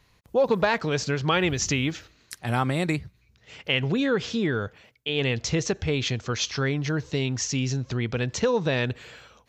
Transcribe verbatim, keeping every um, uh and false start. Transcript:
Welcome back, listeners. My name is Steve. And I'm Andy. And we are here in anticipation for Stranger Things Season three. But until then,